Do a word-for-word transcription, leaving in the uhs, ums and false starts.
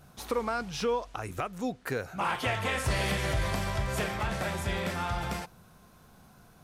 Nostro omaggio ai Vadvuk. Ma chi è che sei?